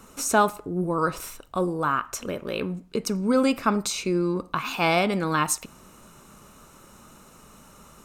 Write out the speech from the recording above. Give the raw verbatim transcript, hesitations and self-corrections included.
self-worth a lot lately. It's really come to a head in the last few